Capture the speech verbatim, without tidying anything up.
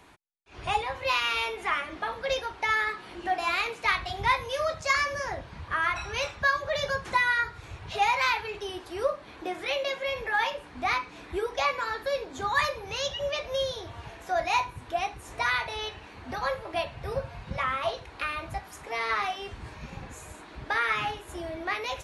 Hello friends, I am Pankudi Gupta. Today I am starting a new channel, Art with Pankudi Gupta. Here I will teach you different different drawings that you can also enjoy making with me. So let's get started. Don't forget to like and subscribe. Bye. See you in my next